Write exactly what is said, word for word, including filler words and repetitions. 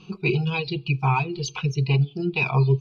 beinhaltet die Wahl des Präsidenten der Europäischen